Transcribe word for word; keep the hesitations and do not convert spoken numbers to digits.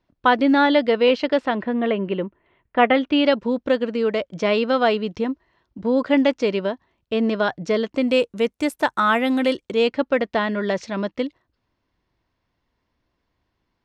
പതിനാല് ഗവേഷക സംഘങ്ങളെങ്കിലും കടൽത്തീര ഭൂപ്രകൃതിയുടെ ജൈവവൈവിധ്യം, ഭൂഖണ്ഡച്ചരിവ് എന്നിവ ജലത്തിന്റെ വ്യത്യസ്ത ആഴങ്ങളിൽ രേഖപ്പെടുത്താനുള്ള ശ്രമത്തിൽ